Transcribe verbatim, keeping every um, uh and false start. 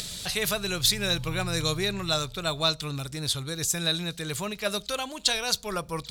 La jefa de la oficina del programa de gobierno, la doctora Waltron Martínez Olvera, está en la línea telefónica. Doctora, muchas gracias por la oportunidad